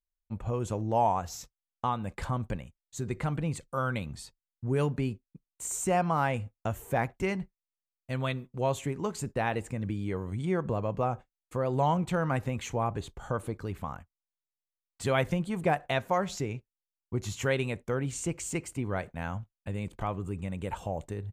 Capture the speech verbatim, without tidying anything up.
impose a loss on the company. So the company's earnings will be semi-affected. And when Wall Street looks at that, it's going to be year over year, blah, blah, blah. For a long term, I think Schwab is perfectly fine. So I think you've got F R C, which is trading at thirty-six sixty right now. I think it's probably going to get halted